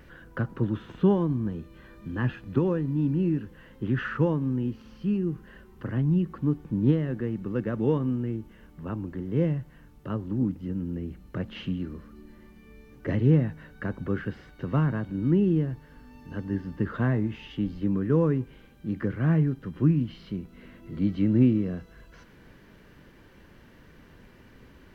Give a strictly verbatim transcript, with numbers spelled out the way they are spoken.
Как полусонный наш дольний мир, лишенный сил, проникнут негой благовонной во мгле полуденный почил. Горе, как божества родные, над издыхающей землей играют выси ледяные.